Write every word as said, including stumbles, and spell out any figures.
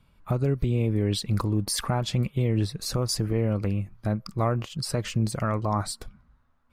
Other behaviors include scratching ears so severely that large sections are lost.